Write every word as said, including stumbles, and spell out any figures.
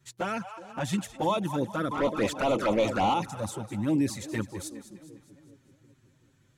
Está? A gente pode voltar a protestar através da arte, da sua opinião, nesses tempos